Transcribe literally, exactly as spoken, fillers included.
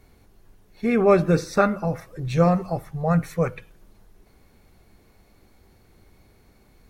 He was the son of John of Montfort.